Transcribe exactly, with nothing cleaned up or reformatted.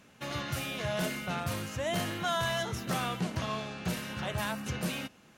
Only a thousand miles from home, I'd have to be